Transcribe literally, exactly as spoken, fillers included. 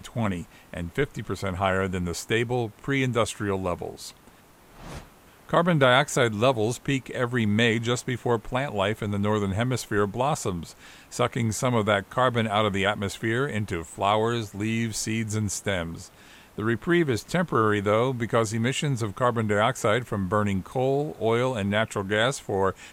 twenty and fifty percent higher than the stable pre-industrial levels. Carbon dioxide levels peak every May just before plant life in the northern hemisphere blossoms, sucking some of that carbon out of the atmosphere into flowers, leaves, seeds, and stems. The reprieve is temporary, though, because emissions of carbon dioxide from burning coal, oil, and natural gas for